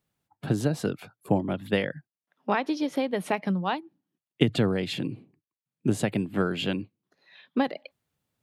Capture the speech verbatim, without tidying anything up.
possessive form of there. Why did you say the second what? Iteration. The second version. But